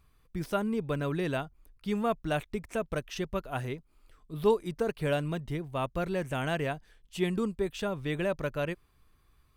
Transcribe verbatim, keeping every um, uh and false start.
पिसांनी बनवलेला किंवा प्लास्टिकचा प्रक्षेपक आहे, जो इतर खेळांमध्ये वापरल्या जाणार्या चेंडूंपेक्षा वेगळ्या प्रकारे.